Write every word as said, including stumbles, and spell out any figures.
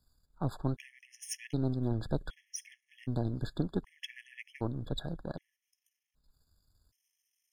Aufgrund dieses zweidimensionalen Spektrums können dann bestimmte kulturelle Regionen unterteilt werden.